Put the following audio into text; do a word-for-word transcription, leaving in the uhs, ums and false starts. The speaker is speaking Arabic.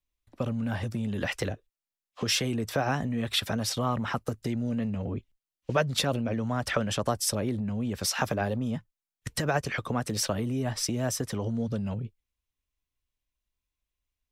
أكبر المناهضين للاحتلال. هو الشيء اللي دفعه أنه يكشف عن أسرار محطة ديمون النووي. وبعد انتشار المعلومات حول نشاطات إسرائيل النووية في الصحافة العالمية، اتبعت الحكومات الإسرائيلية سياسة الغموض النووي.